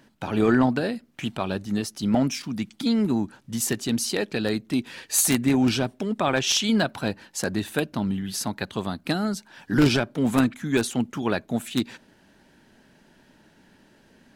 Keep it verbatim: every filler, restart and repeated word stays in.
par les Hollandais, puis par la dynastie mandchoue des Qing au dix-septième siècle. Elle a été cédée au Japon par la Chine après sa défaite en mille huit cent quatre-vingt-quinze. Le Japon vaincu à son tour l'a confiée